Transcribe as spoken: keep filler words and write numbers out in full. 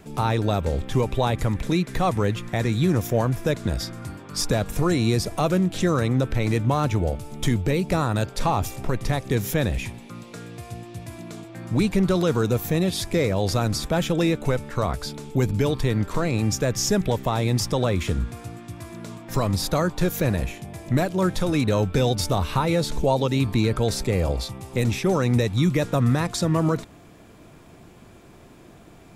Eye level to apply complete coverage at a uniform thickness. Step three is oven curing the painted module to bake on a tough, protective finish. We can deliver the finished scales on specially equipped trucks with built-in cranes that simplify installation. From start to finish, Mettler Toledo builds the highest quality vehicle scales, ensuring that you get the maximum return